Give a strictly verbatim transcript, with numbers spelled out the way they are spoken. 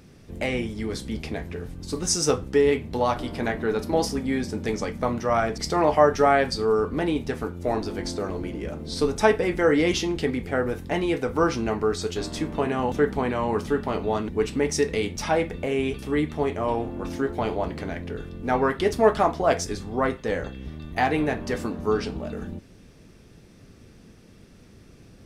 a U S B connector. So this is a big blocky connector that's mostly used in things like thumb drives, external hard drives, or many different forms of external media. So the Type A variation can be paired with any of the version numbers such as two point oh, three point oh, or three point one, which makes it a Type A three point oh or three point one connector. Now where it gets more complex is right there, adding that different version letter.